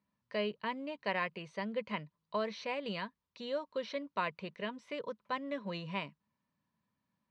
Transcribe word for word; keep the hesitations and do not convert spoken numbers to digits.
कई अन्य कराटे संगठन और शैलियाँ कीयोकुशिन पाठ्यक्रम से उत्पन्न हुई हैं।